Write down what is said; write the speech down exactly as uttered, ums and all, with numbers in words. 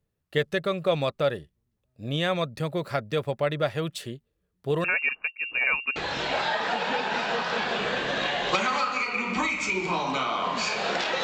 କେତେକଙ୍କ ମତରେ, ନିଆଁ ମଧ୍ୟକୁ ଖାଦ୍ୟ ଫୋପାଡ଼ିବା ହେଉଛି ପୁରୁଣା